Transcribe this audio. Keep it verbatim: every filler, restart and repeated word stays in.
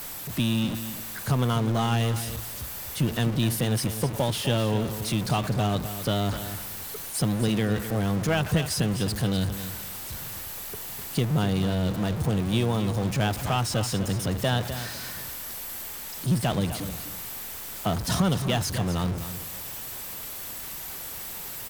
be coming on live to M D Fantasy Football Show to talk about uh, some later round draft picks and just kind of give my uh, my point of view on the whole draft process and things like that. He's got like a ton of guests coming on.